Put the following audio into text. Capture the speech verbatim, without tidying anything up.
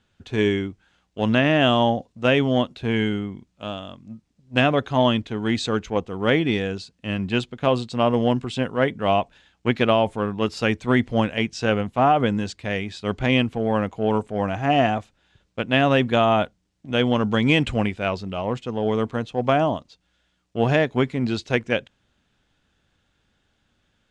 to, well, now they want to, um, now they're calling to research what the rate is, and just because it's not a one percent rate drop, we could offer, let's say, three point eight seven five in this case. They're paying four and a quarter, four and a half, but now they've got, they want to bring in twenty thousand dollars to lower their principal balance. Well, heck, we can just take that